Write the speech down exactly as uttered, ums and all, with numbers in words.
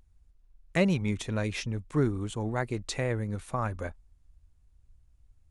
Any mutilation of bruise or ragged tearing of fibre.